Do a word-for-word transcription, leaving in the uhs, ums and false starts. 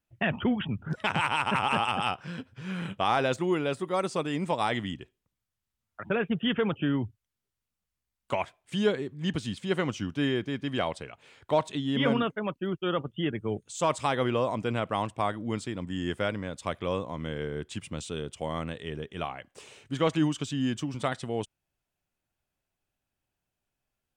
Ja, tusind. Nej, lad os, nu, lad os nu gøre det, så det er inden for rækkevidde. Så lad os sige fire komma femogtyve. Godt. fire, lige præcis. fire komma femogtyve, det er det, det, vi aftaler. Godt. Jamen, fire hundrede og femogtyve støtter på tier punktum d k. Så trækker vi lod om den her Browns-pakke, uanset om vi er færdige med at trække lod om uh, Tipsmas-trøjerne eller, eller ej. Vi skal også lige huske at sige tusind tak til vores